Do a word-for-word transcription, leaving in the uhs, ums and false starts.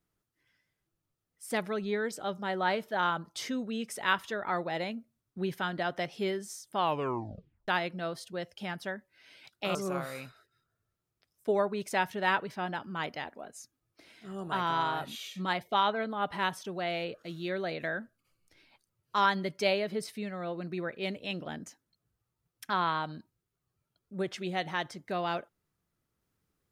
several years of my life. Um, two weeks after our wedding, we found out that his father diagnosed with cancer. And oh, sorry. Four weeks after that, we found out my dad was. Oh my gosh. Um, my father-in-law passed away a year later. On the day of his funeral, when we were in England, um, which we had had to go out